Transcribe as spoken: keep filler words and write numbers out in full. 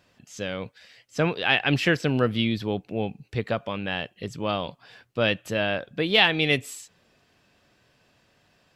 So some, I, I'm sure some reviews will, will pick up on that as well. But, uh, but yeah, I mean, it's,